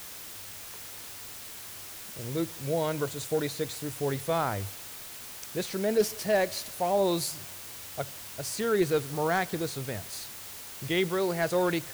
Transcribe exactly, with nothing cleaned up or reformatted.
In Luke one, verses forty-six through forty-five. This tremendous text follows a, a series of miraculous events. Gabriel has already